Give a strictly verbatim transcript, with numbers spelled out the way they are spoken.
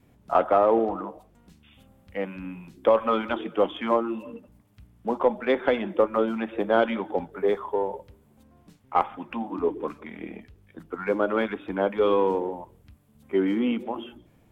a cada uno en torno de una situación muy compleja y en torno de un escenario complejo a futuro, porque el problema no es el escenario que vivimos,